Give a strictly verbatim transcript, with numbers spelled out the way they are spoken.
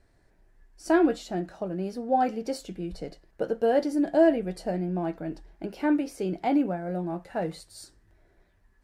Sandwich tern colonies are widely distributed, but the bird is an early returning migrant and can be seen anywhere along our coasts.